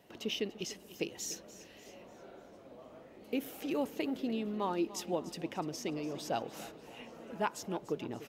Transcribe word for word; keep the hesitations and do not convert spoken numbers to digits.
petition is fierce. If you're thinking you might want to become a singer yourself, that's not good enough.